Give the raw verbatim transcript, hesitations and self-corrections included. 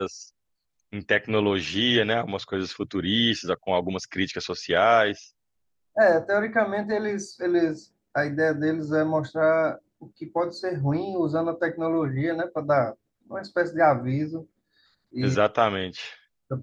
em tecnologia, né? Umas coisas futuristas, com algumas críticas sociais. É, teoricamente eles, eles, a ideia deles é mostrar o que pode ser ruim usando a tecnologia, né, para dar uma espécie de aviso e Exatamente.